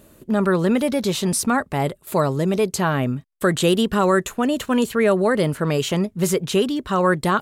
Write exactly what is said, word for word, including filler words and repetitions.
Number limited edition smart bed for a limited time. For J D Power twenty twenty-three award information, visit j d power dot